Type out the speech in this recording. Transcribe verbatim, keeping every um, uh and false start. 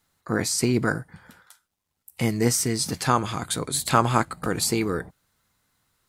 or a saber, and this is the tomahawk. So it was a tomahawk or the saber.